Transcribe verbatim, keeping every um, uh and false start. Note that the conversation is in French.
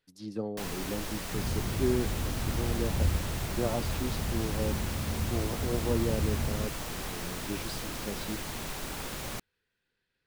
disant, il indique que c'est eux qui ont leur, leur astuce pour, euh, pour envoyer un message, euh, de justificatif.